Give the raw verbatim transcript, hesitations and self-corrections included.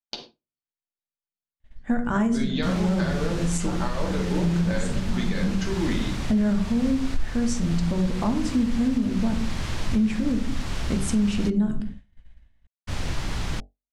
Her eyes the young Arab took out a book and began to read. And her whole person told all too plainly what, in truth, it seemed she did not